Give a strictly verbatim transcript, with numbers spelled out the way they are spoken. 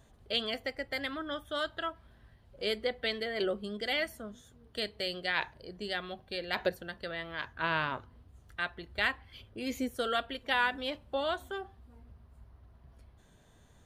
En este que tenemos nosotros, eh, depende de los ingresos que tenga, digamos, que las personas que vayan a, a, a aplicar. Y si solo aplica a mi esposo,